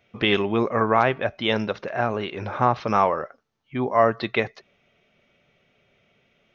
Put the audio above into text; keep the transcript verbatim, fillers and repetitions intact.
Bill will arrive at the end of the alley in half an hour. You are to get